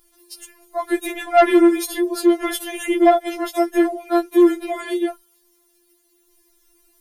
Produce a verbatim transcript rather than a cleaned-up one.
Aunque tiene un horario de distribución restringida, es bastante abundante dentro de ella.